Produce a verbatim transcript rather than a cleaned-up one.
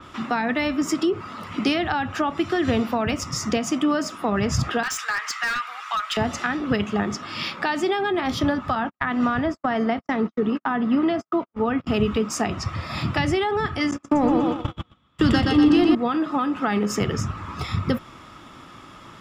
Biodiversity. There are tropical rainforests, deciduous forests, grasslands, bamboo orchards, and wetlands. Kaziranga National Park and Manas Wildlife Sanctuary are UNESCO World Heritage Sites. Kaziranga is home to the Indian one-horned rhinoceros. The